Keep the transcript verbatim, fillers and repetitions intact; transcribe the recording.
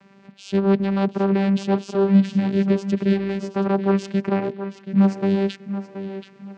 Сегодня мы отправляемся в солнечный и гостеприимный Ставропольский край. Настоящий, настоящий.